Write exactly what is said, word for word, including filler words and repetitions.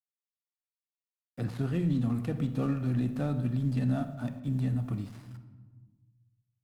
Elle se réunit dans le Capitole de l'État de l'Indiana à Indianapolis.